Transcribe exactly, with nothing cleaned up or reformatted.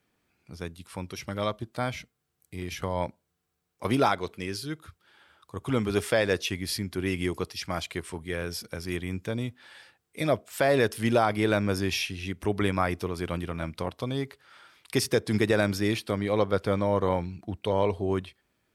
az egyik fontos megállapítás, és ha a világot nézzük, akkor a különböző fejlettségi szintű régiókat is másképp fogja ez, ez érinteni. Én a fejlett világ élelmezési problémáitól azért annyira nem tartanék. Készítettünk egy elemzést, ami alapvetően arra utal, hogy